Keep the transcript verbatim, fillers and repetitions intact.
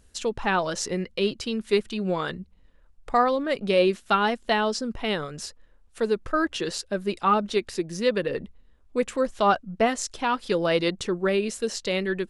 Crystal Palace in eighteen fifty-one, Parliament gave five thousand pounds for the purchase of the objects exhibited, which were thought best calculated to raise the standard of